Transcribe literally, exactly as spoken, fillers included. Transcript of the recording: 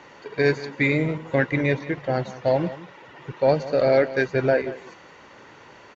is being continuously transformed because the Earth is alive.